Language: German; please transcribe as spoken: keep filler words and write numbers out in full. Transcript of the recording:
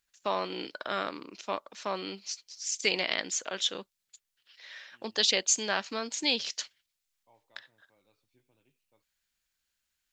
von, ähm, von, von Szene eins. Also unterschätzen darf man es nicht. Auf gar keinen Fall. Das ist auf jeden Fall eine richtig krasse